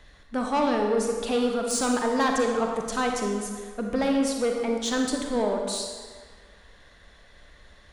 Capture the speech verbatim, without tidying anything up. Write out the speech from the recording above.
The hollow was a cave of some Aladdin of the Titans, ablaze with enchanted hoards.